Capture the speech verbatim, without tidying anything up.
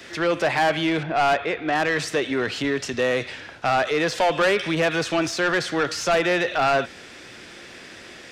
Thrilled to have you. Uh, it matters that you are here today. Uh, it is fall break. We have this one service. We're excited. Uh,